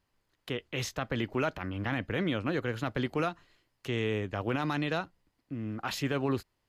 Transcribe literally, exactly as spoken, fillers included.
que esta película también gane premios, ¿no? Yo creo que es una película que de alguna manera mmm, ha sido evolucionada